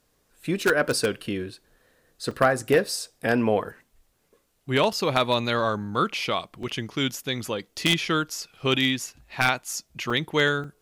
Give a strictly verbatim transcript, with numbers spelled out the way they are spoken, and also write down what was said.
future episode cues, surprise gifts, and more. We also have on there our merch shop, which includes things like t-shirts, hoodies, hats, drinkware,